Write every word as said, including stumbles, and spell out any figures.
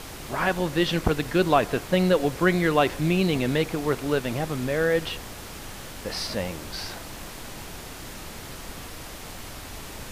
Rival vision for the good life, the thing that will bring your life meaning and make it worth living. Have a marriage that sings.